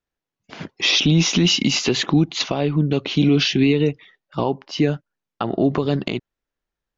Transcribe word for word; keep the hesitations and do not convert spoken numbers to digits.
Schließlich ist das gut zweihundert Kilo schwere Raubtier am oberen Ende.